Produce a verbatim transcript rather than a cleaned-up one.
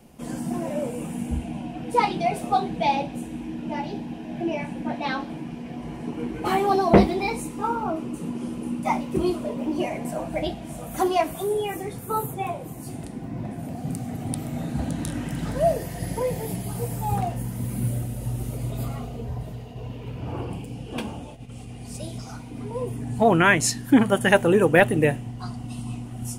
Daddy, there's bunk beds. Daddy, come here, right now. I want to live in this boat. Daddy, can we live in here? It's so pretty. Come here, in here, there's bunk beds. Wait, wait, there's bunk beds. See, look, come in. Oh, nice. Does it have a little bed in there?